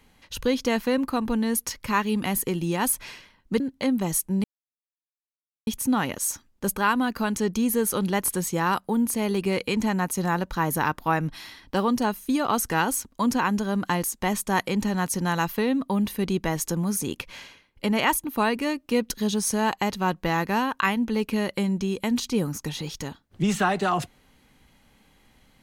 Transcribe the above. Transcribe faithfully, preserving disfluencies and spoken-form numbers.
spricht der Filmkomponist Karim S. Elias, mitten im Westen nichts Neues. Das Drama konnte dieses und letztes Jahr unzählige internationale Preise abräumen, darunter vier Oscars, unter anderem als bester internationaler Film und für die beste Musik. In der ersten Folge gibt Regisseur Edward Berger Einblicke in die Entstehungsgeschichte. Wie seid ihr auf